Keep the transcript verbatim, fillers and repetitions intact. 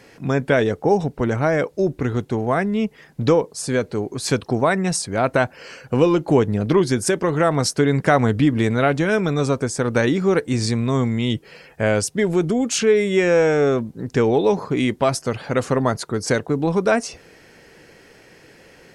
мета якого полягає у приготуванні до святу... святкування свята Великодня. Друзі, це програма «Сторінками Біблії» на Радіо М. Мене звати Середа Ігор, і зі мною мій е, співведучий, е, теолог і пастор Реформатської церкви Благодать.